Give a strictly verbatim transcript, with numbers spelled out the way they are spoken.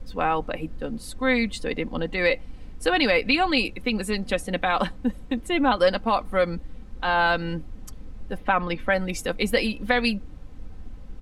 as well, but he'd done Scrooge, so he didn't want to do it. So anyway, the only thing that's interesting about Tim Allen, apart from um, the family-friendly stuff, is that he very